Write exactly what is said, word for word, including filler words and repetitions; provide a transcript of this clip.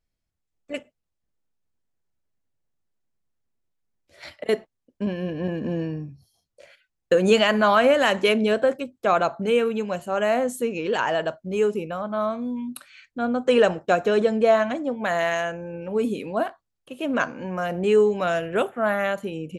thế ê, ừ, ừ, ừ. Ừ. Tự nhiên anh nói ấy làm cho em nhớ tới cái trò đập niêu, nhưng mà sau đó suy nghĩ lại là đập niêu thì nó nó nó nó tuy là một trò chơi dân gian ấy nhưng mà nguy hiểm quá. Cái cái mạnh mà niêu mà rớt ra thì